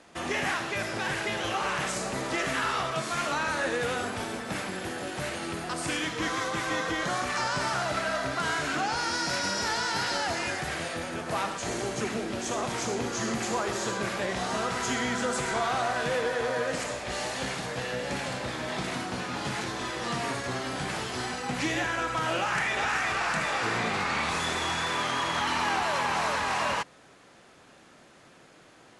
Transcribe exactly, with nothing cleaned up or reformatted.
Get out, get back in line. Get out of my life. I said get, get, get, get out of my life. If I've told you once, I've told you twice in the name of Jesus Christ. Get out of my life.